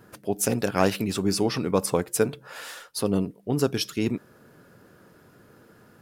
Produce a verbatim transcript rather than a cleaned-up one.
Prozent erreichen, die sowieso schon überzeugt sind, sondern unser Bestreben